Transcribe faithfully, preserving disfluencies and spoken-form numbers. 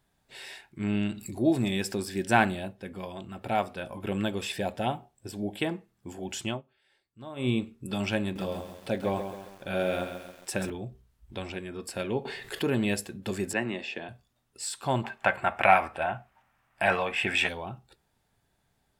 Głównie jest to zwiedzanie tego naprawdę ogromnego świata z łukiem, włócznią, no i dążenie do tego e, celu, dążenie do celu, którym jest dowiedzenie się, skąd tak naprawdę Aloy się wzięła,